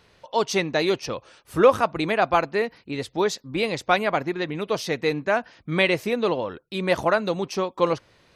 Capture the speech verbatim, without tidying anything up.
ochenta y ocho. Floja primera parte y después bien España a partir del minuto setenta, mereciendo el gol y mejorando mucho con los